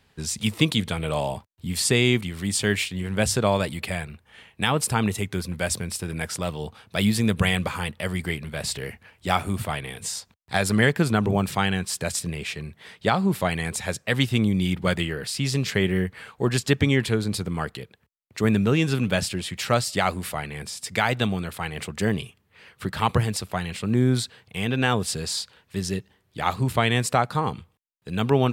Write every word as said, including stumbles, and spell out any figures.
You think you've done it all. You've saved, you've researched, and you've invested all that you can. Now it's time to take those investments to the next level by using the brand behind every great investor, Yahoo Finance. As America's number one finance destination, Yahoo Finance has everything you need, whether you're a seasoned trader or just dipping your toes into the market. Join the millions of investors who trust Yahoo Finance to guide them on their financial journey. For comprehensive financial news and analysis, visit yahoo finance dot com, the number one